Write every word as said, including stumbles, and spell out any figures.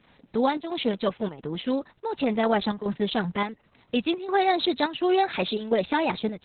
读完中学就赴美读书，目前在外商公司上班。李菁听会认识张淑渊，还是因为萧亚轩的